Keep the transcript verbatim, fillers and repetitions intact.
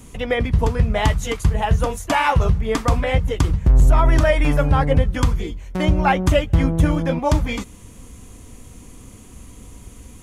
It man be pulling mad chicks, but has his own style of being romantic. And sorry ladies, I'm not gonna do the thing like take you to the movies.